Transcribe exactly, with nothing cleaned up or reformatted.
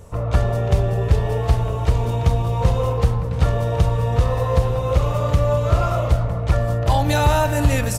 Om jag överlever